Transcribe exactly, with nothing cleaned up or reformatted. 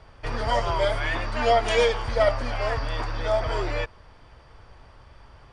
three hundred, man. three hundred V I P, man. You know what I mean?